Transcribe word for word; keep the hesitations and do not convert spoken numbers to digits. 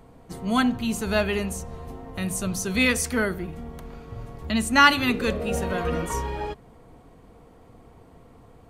One piece of evidence and some severe scurvy. And it's not even a good piece of evidence.